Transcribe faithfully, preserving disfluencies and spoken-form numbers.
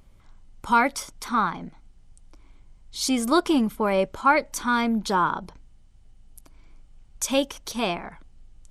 Part-time. She's looking for a part-time job. Take care.